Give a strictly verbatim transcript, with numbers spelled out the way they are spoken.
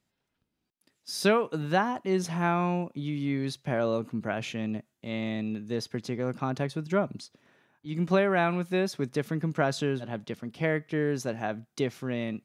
So that is how you use parallel compression in this particular context with drums. You can play around with this with different compressors that have different characters, that have different